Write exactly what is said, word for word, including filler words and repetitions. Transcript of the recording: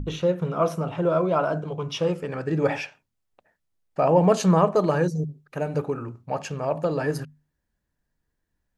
مش شايف ان ارسنال حلو قوي على قد ما كنت شايف ان مدريد وحشه. فهو ماتش النهارده اللي هيظهر الكلام ده كله، ماتش النهارده اللي هيظهر.